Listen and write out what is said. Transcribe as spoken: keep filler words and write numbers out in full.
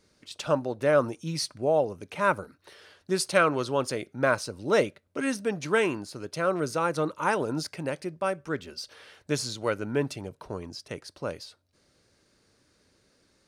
which tumbled down the east wall of the cavern. This town was once a massive lake, but it has been drained, so the town resides on islands connected by bridges. This is where the minting of coins takes place.